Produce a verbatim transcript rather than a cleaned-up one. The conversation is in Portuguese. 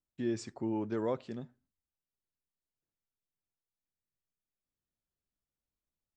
Que esse com o The Rock, né?